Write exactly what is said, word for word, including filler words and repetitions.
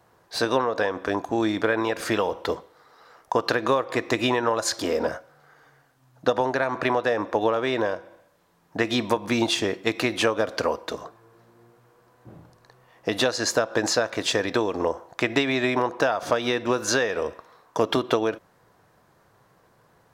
Secondo tempo in cui prendi il filotto, con tre gol che te chinano la schiena. Dopo un gran primo tempo con la vena di chi va vince e che gioca al trotto. E già si sta a pensare che c'è ritorno, che devi rimontare, fagli due a zero con tutto quel